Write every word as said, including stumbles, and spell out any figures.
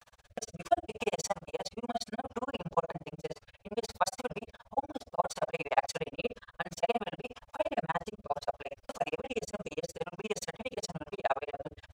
Yes, before picking S M T S, you must know two important things. In which first will be how much power supply you actually need, and second will be find a matching power supply. So for every S M T S, there will be a certification will be available.